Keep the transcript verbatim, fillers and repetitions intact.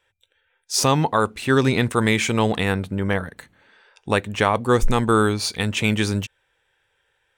Some are purely informational and numeric, like job growth numbers and changes in